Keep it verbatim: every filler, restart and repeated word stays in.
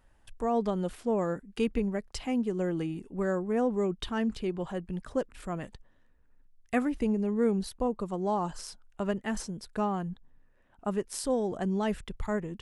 sprawled on the floor, gaping rectangularly where a railroad timetable had been clipped from it. Everything in the room spoke of a loss, of an essence gone, of its soul and life departed.